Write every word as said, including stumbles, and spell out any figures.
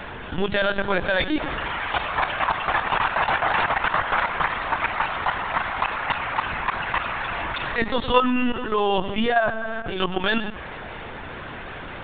Muchas gracias por estar aquí. Estos son los días y los momentos